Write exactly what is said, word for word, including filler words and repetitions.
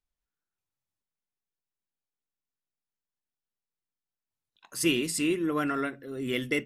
Sí, sí, lo- bueno, lo- y el D